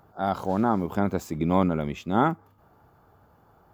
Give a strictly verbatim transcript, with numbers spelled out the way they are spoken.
האחרונה מבחינת הסגנון על המשנה.